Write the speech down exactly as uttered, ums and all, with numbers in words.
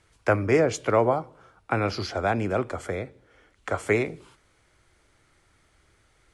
També es troba en el succedani del cafè, cafè